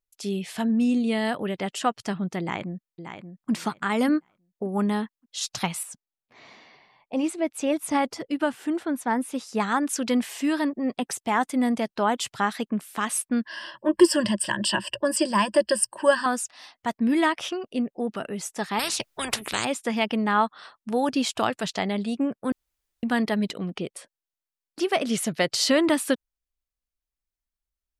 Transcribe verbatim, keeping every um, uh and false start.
die Familie oder der Job darunter leiden. leiden. Und vor allem ohne Stress. Elisabeth zählt seit über fünfundzwanzig Jahren zu den führenden Expertinnen der deutschsprachigen Fasten- und Gesundheitslandschaft. Und sie leitet das Kurhaus Bad Mühlacken in Oberösterreich und weiß daher genau, wo die Stolpersteine liegen und wie man damit umgeht. Liebe Elisabeth, schön, dass du